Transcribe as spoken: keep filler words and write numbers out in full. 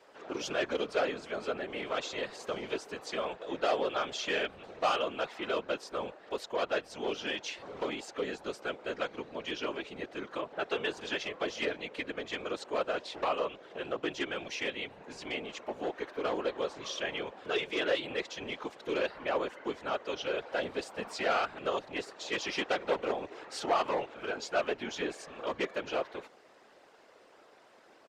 różnego rodzaju związanymi właśnie z tą inwestycją. Udało nam się balon na chwilę obecną poskładać, złożyć. Boisko jest dostępne dla grup młodzieżowych i nie tylko. Natomiast wrzesień, październik, kiedy będziemy rozkładać balon, no będziemy musieli zmienić powłokę, która uległa zniszczeniu. No i wiele innych czynników, które miały wpływ na to, że ta inwestycja no, nie cieszy się tak dobrą sławą, wręcz nawet już jest obiektem żartów.